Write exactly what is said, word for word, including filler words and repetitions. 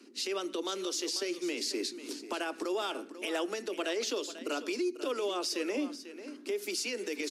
llevan tomándose seis meses. Para aprobar el aumento para ellos, rapidito lo hacen, ¿eh? Qué eficiente que